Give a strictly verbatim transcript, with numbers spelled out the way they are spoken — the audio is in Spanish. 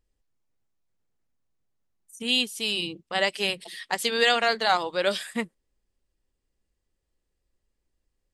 Sí, sí, para que así me hubiera ahorrado el trabajo, pero